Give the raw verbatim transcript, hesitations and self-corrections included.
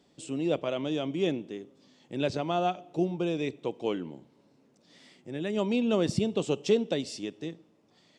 Unidas para Medio Ambiente en la llamada Cumbre de Estocolmo. En el año mil novecientos ochenta y siete,